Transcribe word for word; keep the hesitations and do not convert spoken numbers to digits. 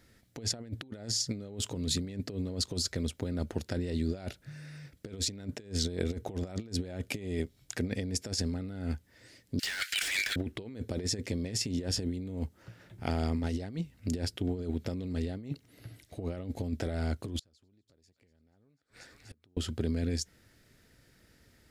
pues aventuras, nuevos conocimientos, nuevas cosas que nos pueden aportar y ayudar. Pero sin antes recordarles, vea que en esta semana ya debutó, me parece que Messi ya se vino a Miami, ya estuvo debutando en Miami, jugaron contra Cruz Azul y parece que ganaron, ya tuvo su primer